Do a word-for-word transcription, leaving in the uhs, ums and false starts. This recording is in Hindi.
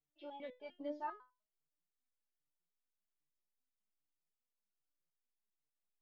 क्यों नहीं रखते इतने साल?